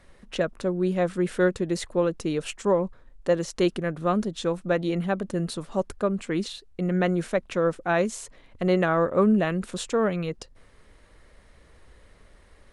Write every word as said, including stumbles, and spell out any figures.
chapter we have referred to this quality of straw that is taken advantage of by the inhabitants of hot countries in the manufacture of ice and in our own land for storing it.